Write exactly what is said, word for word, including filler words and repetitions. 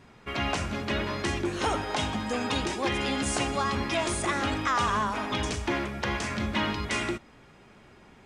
Don't dig what's in, so I guess I'm out.